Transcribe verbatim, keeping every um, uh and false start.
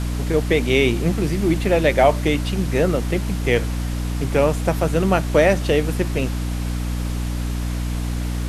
Porque eu peguei, inclusive o Witcher é legal porque ele te engana o tempo inteiro. Então você tá fazendo uma quest, aí você pensa,